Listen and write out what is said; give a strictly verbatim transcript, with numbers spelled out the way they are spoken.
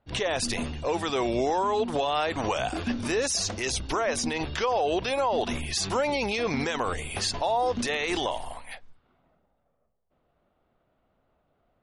Casting over the World Wide Web. This is Bresnan Golden Oldies, bringing you memories all day long.